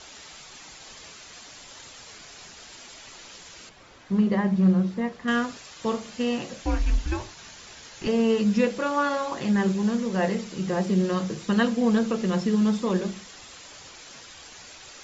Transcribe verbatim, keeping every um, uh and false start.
Mira, yo no sé acá porque, por ejemplo, eh, yo he probado en algunos lugares, y te voy a decir, no, son algunos porque no ha sido uno solo,